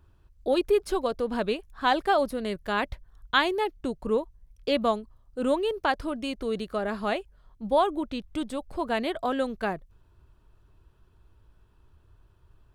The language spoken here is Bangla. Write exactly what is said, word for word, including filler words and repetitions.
ঐতিহ্যগতভাবে হাল্কা ওজনের কাঠ, আয়নার টুকরো এবং রঙিন পাথর দিয়ে তৈরি করা হয় বড়গুটিট্টু যক্ষগানের অলঙ্কার।